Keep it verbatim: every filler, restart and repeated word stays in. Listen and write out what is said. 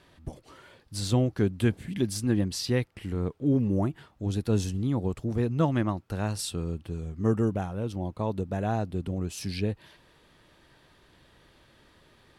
Bon, disons que depuis le dix-neuvième siècle, au moins, aux États-Unis, on retrouve énormément de traces de murder ballads ou encore de ballades dont le sujet